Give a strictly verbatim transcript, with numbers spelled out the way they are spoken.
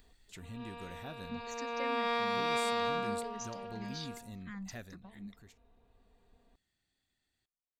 or Hindu go to heaven. Buddhists and Hindus don't believe in heaven in the Christian.